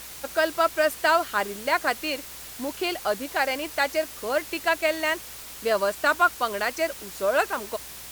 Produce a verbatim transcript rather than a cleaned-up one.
अकल्प प्रस्ताव हारिल्ल्या खातीर मुखेल अधिकाऱ्यांनी ताचेर खर टिका केल्ल्यान वेवस्थापक पंगडाचेर उसळ्ळो सामको.